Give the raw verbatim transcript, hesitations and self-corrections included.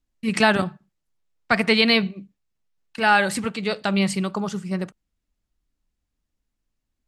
Y claro, para que te llene, claro, sí, porque yo también, si no como suficiente.